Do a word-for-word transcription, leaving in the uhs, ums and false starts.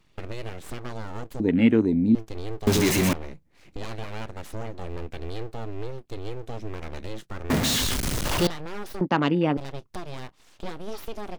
El sábado ocho de enero de mil quinientos diecinueve y ha de haver de sueldo y mantenimiento mil quinientos maravedís per mes. La nau Santa María de la Victoria, que había sido